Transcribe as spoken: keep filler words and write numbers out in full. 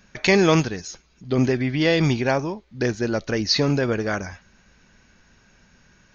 Embarqué en Londres, donde vivía emigrado desde la traición de Vergara.